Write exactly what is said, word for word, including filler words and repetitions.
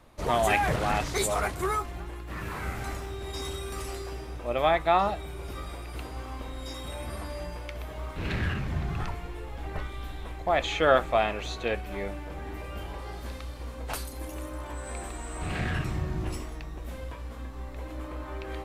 Not like the last one. What have I got? Quite sure if I understood you.